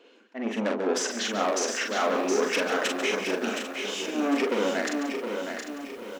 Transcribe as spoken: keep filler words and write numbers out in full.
anything that was sexuality, sexuality or gender, huge element.